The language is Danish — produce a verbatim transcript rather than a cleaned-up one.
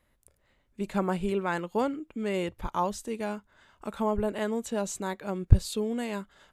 Vi kommer hele vejen rundt med et par afstikkere, og kommer blandt andet til at snakke om personaer,